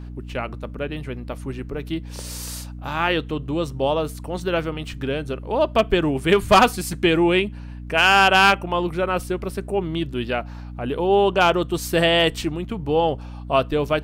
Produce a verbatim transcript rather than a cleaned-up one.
O Thiago tá por ali, a gente vai tentar fugir por aqui. Ah, eu tô duas bolas consideravelmente grandes. Opa, peru, veio fácil esse peru, hein? Caraca, o maluco já nasceu pra ser comido já. Ali, ô, garoto sete, muito bom. Ó, Theo vai